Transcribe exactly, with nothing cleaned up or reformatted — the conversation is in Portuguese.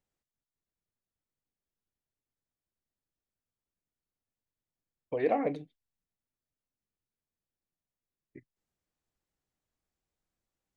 Foi irado.